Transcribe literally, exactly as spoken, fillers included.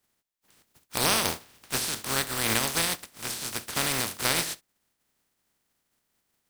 Hello, this is Gregory Novak. This is The Cunning of Geist.